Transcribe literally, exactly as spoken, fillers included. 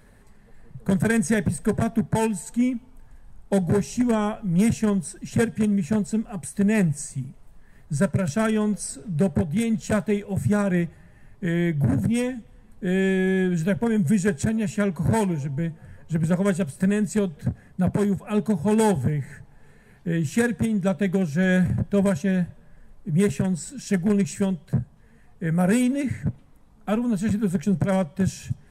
Konferencja Episkopatu Polski ogłosiła miesiąc, sierpień miesiącem abstynencji, zapraszając do podjęcia tej ofiary y, głównie, y, że tak powiem, wyrzeczenia się alkoholu, żeby, żeby zachować abstynencję od napojów alkoholowych. Y, sierpień, dlatego że to właśnie miesiąc szczególnych świąt maryjnych, a równocześnie to jest ksiądz prałat też